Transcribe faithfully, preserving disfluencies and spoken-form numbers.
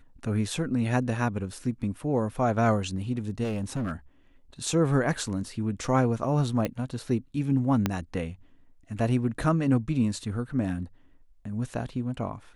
though he certainly had the habit of sleeping four or five hours in the heat of the day in summer. To serve her excellence he would try with all his might not to sleep even one that day, and that he would come in obedience to her command, and with that he went off.